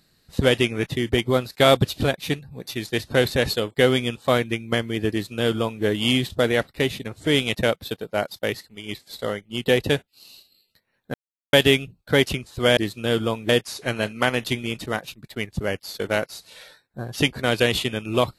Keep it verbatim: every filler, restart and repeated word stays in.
threading the two big ones, garbage collection, which is this process of going and finding memory that is no longer used by the application and freeing it up so that that space can be used for storing new data. And threading, creating threads is no longer threads, and then managing the interaction between threads. So that's uh, synchronization and lock